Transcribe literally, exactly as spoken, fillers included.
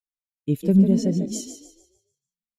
Efter middagsavisen.